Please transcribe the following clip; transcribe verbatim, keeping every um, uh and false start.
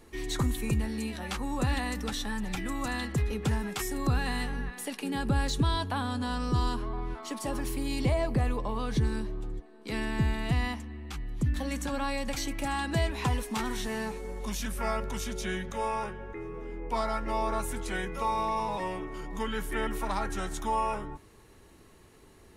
شكون فينا اللي غيهواد؟ واش انا الاول غير بلا ما تسوال؟ سلكينا باش ما عطانا الله، جبتها في الفيلي وقالوا اوجو ياه خليت ورايا داكشي كامل وحالف ما رجع. كلشي فاهم كلشي تيقول بارانو راسي تيدور، قولي فين الفرحة تتكون